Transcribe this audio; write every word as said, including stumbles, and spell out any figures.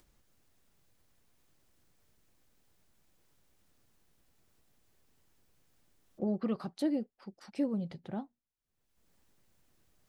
어, 그래, 갑자기 그 국회의원이 됐더라?